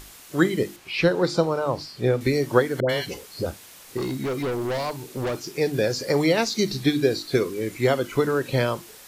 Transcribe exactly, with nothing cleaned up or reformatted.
Read it. Share it with someone else. You know, be a great evangelist. Yeah. You'll, you'll love what's in this. And we ask you to do this too. If you have a Twitter account,